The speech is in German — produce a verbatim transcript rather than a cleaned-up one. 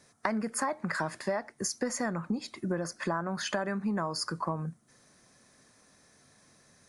Ein Gezeitenkraftwerk ist bisher noch nicht über das Planungsstadium hinausgekommen.